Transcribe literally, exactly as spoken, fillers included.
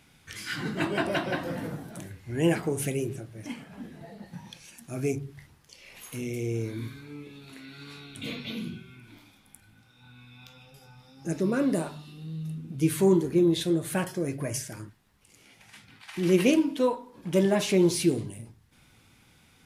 Non è una conferenza questa. Vabbè. Eh, la domanda di fondo che mi sono fatto è questa. L'evento dell'ascensione